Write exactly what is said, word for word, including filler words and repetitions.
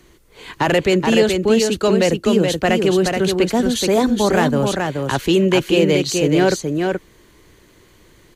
Arrepentíos pues y convertíos para que vuestros pecados sean borrados, a fin de que del Señor